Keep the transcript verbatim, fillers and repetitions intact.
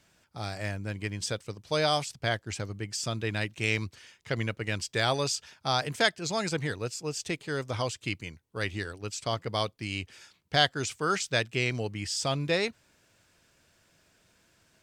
Uh, and then getting set for the playoffs. The Packers have a big Sunday night game coming up against Dallas. Uh, in fact, as long as I'm here, let's let's take care of the housekeeping right here. Let's talk about the Packers first. That game will be Sunday.